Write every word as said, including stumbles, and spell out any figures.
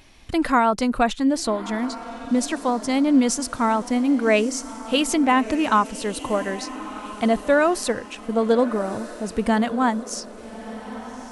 Captain Carlton questioned the soldiers. Mister Fulton and Missus Carlton and Grace hastened back to the officers' quarters, and a thorough search for the little girl was begun at once.